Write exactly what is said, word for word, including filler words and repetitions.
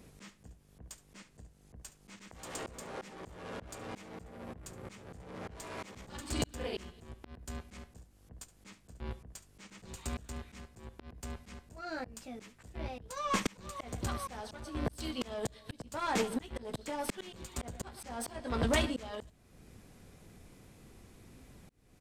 One, two, three. They're pop stars watching in the studio. Pretty bodies make the little girls scream. They're pop stars, heard them on the radio.